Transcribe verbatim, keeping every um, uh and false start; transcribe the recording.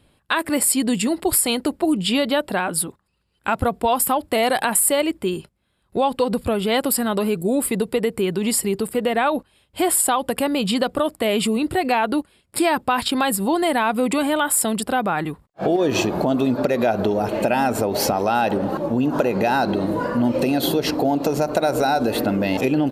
acrescido de um por cento por dia de atraso. A proposta altera a C L T. O autor do projeto, o senador Regufe, do P D T do Distrito Federal, ressalta que a medida protege o empregado, que é a parte mais vulnerável de uma relação de trabalho. Hoje, quando o empregador atrasa o salário, o empregado não tem as suas contas atrasadas também. Ele não